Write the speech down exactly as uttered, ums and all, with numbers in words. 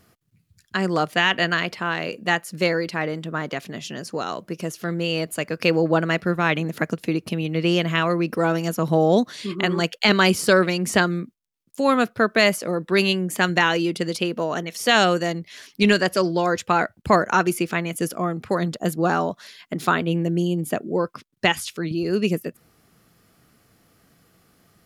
I love that. And I tie, that's very tied into my definition as well. Because for me, it's like, okay, well, what am I providing the Freckled Foodie community and how are we growing as a whole? Mm-hmm. And like, am I serving some form of purpose or bringing some value to the table? And if so, then, you know, that's a large part. part. Obviously, finances are important as well, and finding the means that work best for you, because it's